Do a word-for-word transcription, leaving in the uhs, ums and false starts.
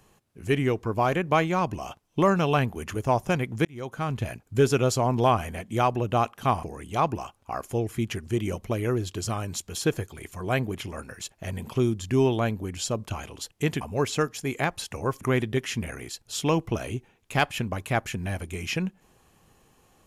Video provided by Yabla. Learn a language with authentic video content. Visit us online at yabla dot com. For Yabla, our full-featured video player is designed specifically for language learners and includes dual language subtitles. Integrate or search the App Store for graded dictionaries, slow play, caption by caption navigation,